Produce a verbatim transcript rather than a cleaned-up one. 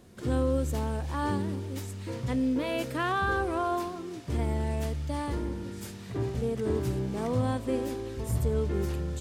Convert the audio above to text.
Close our eyes and make our own paradise. Little we know of it, still we can